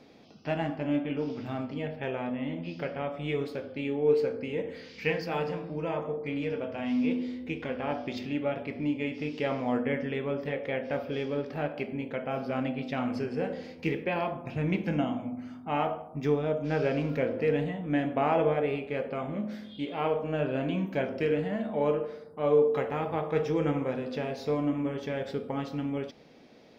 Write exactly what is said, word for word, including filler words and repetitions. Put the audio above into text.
तरह तरह के लोग भ्रांतियाँ फैला रहे हैं कि कट ऑफ ये हो सकती है वो हो सकती है। फ्रेंड्स आज हम पूरा आपको क्लियर बताएंगे कि कट ऑफ पिछली बार कितनी गई थी, क्या मॉडरेट लेवल था, क्या टफ लेवल था, कितनी कट ऑफ जाने की चांसेस है। कृपया आप भ्रमित ना हो, आप जो है अपना रनिंग करते रहें। मैं बार बार यही कहता हूँ कि आप अपना रनिंग करते रहें और, और कट ऑफ आपका जो नंबर है, चाहे सौ नंबर, चाहे एक सौ पाँच नंबर,